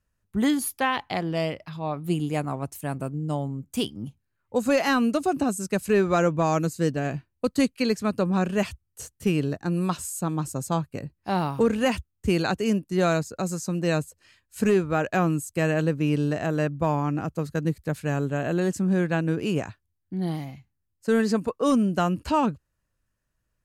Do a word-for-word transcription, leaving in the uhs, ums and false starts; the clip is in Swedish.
belysta eller har viljan av att förändra någonting. Och får ju ändå fantastiska fruar och barn och så vidare. Och tycker liksom att de har rätt till en massa, massa saker. Ja. Och rätt till att inte göra alltså, som deras fruar önskar eller vill. Eller barn, att de ska ha nyktra föräldrar. Eller liksom hur det där nu är. Nej. Så de är liksom på undantag.